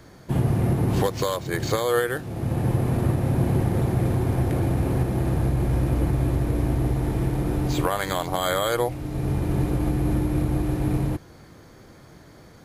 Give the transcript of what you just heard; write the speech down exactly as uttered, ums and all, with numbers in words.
Foot's off the accelerator. It's running on high idle.